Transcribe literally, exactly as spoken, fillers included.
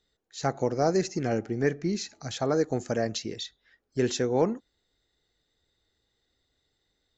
S'acordà destinar el primer pis a sala de conferències i el segon